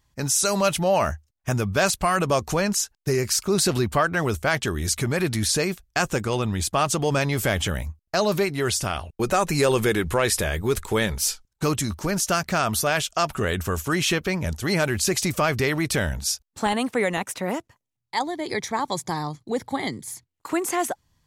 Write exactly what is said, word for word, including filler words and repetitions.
and so much more. And the best part about Quince, they exclusively partner with factories committed to safe, ethical, and responsible manufacturing. Elevate your style without the elevated price tag with Quince. Go to quince.com slash upgrade for free shipping and three sixty-five day returns. Planning for your next trip? Elevate your travel style with Quince. Quince has